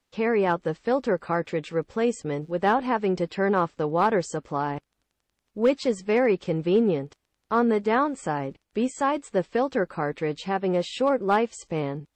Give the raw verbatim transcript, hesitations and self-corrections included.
carry out the filter cartridge replacement without having to turn off the water supply, which is very convenient. On the downside, besides the filter cartridge having a short lifespan,